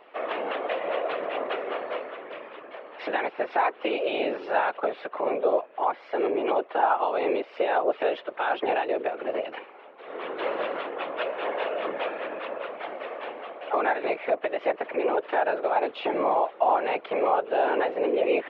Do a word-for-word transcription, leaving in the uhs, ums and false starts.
sedamnaest sati i za koju sekundu osam minuta. Ovo je emisija U središtu pažnje Radio Beograd jedan. U narednih pedesetak minuta razgovarat ćemo o nekim od najzanimljivijih